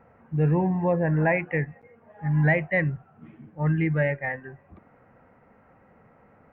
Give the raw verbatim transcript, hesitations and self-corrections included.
The room was enlightened enlightened only by a candle.